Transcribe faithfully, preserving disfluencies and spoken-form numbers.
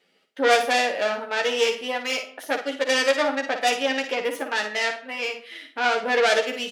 थोड़ा-सा अ, हमारे ये है कि हमें सब कुछ पता रहता है, तो हमें पता है कि हमें कैसे सँभालना है अपने अ, घरवालों के बीच